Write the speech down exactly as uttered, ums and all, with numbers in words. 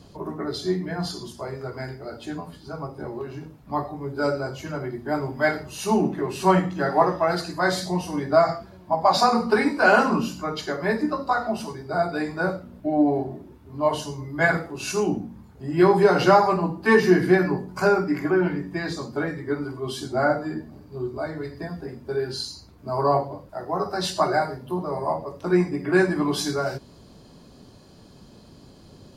Uma burocracia imensa nos países da América Latina. Não fizemos até hoje uma comunidade latino-americana, o Mercosul, que é o sonho, que agora parece que vai se consolidar. Mas passaram trinta anos praticamente e não está consolidado ainda o nosso Mercosul. E eu viajava no T G V, no Train de Grande Vitesse, no trem de grande velocidade, lá em oitenta e três, na Europa. Agora está espalhado em toda a Europa, trem de grande velocidade.